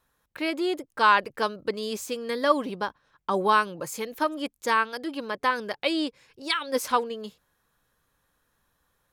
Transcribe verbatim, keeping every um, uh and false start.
Credit card ꯀꯝꯄꯅꯤꯁꯤꯡꯅ ꯂꯧꯔꯤꯕ ꯑꯋꯥꯡꯕ ꯁꯦꯟꯐꯝꯒꯤ ꯆꯥꯡ ꯑꯗꯨꯒꯤ ꯃꯇꯥꯡꯗ ꯑꯩ ꯌꯥꯝꯅ ꯁꯥꯎꯅꯤꯡꯢ ꯫